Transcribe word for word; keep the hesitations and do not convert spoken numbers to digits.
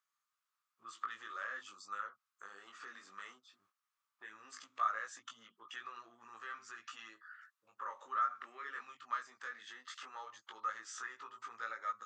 dos privilégios, né? É, infelizmente, tem uns que parece que, porque não, não vemos dizer que um procurador ele é muito mais inteligente que um auditor da Receita ou do que um delegado da